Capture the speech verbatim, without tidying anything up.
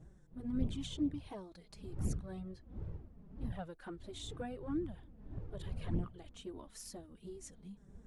When the magician beheld it, he exclaimed, "You have accomplished great wonder, but I cannot let you off so easily.